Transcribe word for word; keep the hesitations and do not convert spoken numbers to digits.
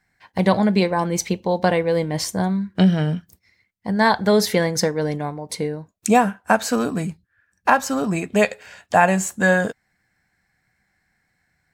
I don't want to be around these people, but I really miss them. Mm-hmm. And that those feelings are really normal too. Yeah, absolutely. Absolutely. There, that is the